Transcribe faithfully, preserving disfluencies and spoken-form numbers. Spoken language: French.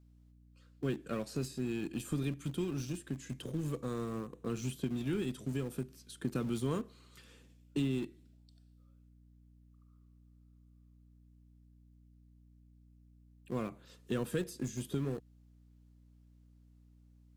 Oui, alors ça c'est... Il faudrait plutôt juste que tu trouves un, un juste milieu et trouver en fait ce que tu as besoin. Et... Voilà. Et en fait, justement...